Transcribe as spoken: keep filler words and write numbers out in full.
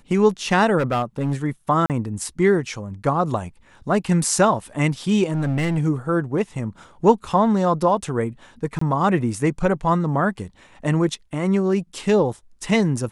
He will chatter about things refined and spiritual and godlike, like himself, and he and the men who herd with him will calmly adulterate the commodities they put upon the market, and which annually kill tens of